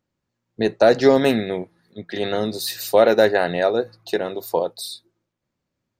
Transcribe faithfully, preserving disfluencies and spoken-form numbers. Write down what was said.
Metade homem nu, inclinando-se fora da janela, tirando fotos.